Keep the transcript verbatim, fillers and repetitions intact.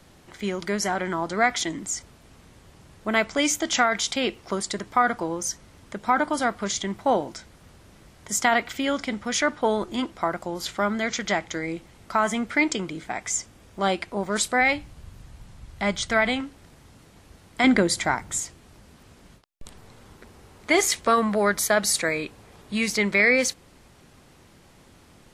field goes out in all directions. When I place the charged tape close to the particles, the particles are pushed and pulled. The static field can push or pull ink particles from their trajectory, causing printing defects, like overspray, edge threading, and ghost tracks. This foam board substrate, used in various